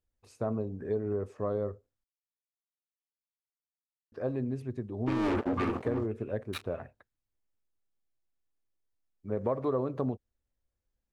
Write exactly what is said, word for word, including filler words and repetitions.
تستعمل الاير فراير، تقلل نسبة الدهون والكالوري في الأكل بتاعك. برضه لو أنت